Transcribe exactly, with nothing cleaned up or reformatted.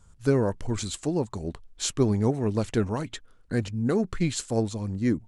There are purses full of gold, spilling over left and right, and no piece falls on you.